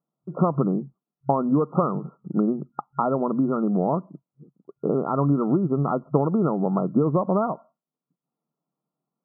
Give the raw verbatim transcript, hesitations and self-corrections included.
the company on your terms, meaning I don't want to be here anymore. I don't need a reason. I just don't want to be here anymore. My deal's up and out.